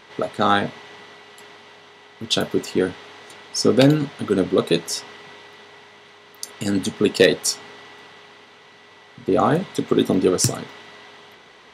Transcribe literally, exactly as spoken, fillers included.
black eye, which I put here. So then I'm going to block it and duplicate the eye to put it on the other side.